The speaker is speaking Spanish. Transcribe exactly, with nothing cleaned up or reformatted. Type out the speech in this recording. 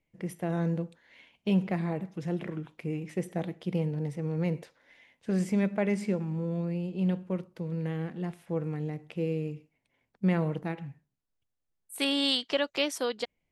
te está dando encajar pues al rol que se está requiriendo en ese momento. Entonces sí me pareció muy inoportuna la forma en la que me abordaron. Sí, creo que eso ya